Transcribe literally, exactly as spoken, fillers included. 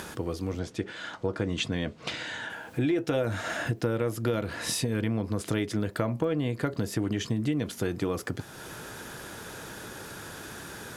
по возможности лаконичными. Лето – это разгар ремонтно-строительных компаний. Как на сегодняшний день обстоят дела с капиталом?